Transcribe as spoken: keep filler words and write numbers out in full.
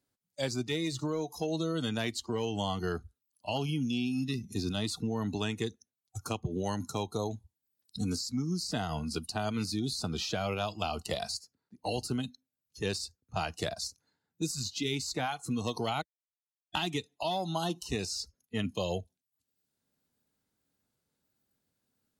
As the days grow colder and the nights grow longer, all you need is a nice warm blanket, a cup of warm cocoa, and the smooth sounds of Tom and Zeus on the Shout It Out Loudcast, the ultimate Kiss podcast. This is Jay Scott from The Hook Rock. I get all my Kiss info